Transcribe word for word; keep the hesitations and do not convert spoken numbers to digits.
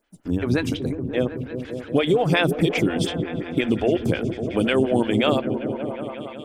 Yeah. It was interesting. Yeah. Well, you'll have pitchers in the bullpen when they're warming up.